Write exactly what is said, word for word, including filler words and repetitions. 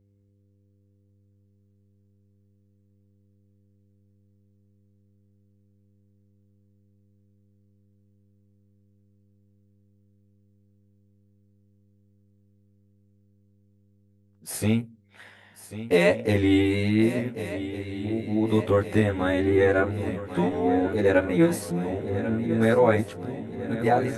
Sim. É, ele, o, o doutor Tema, ele era muito, ele era meio assim, um, um herói, tipo, idealizado.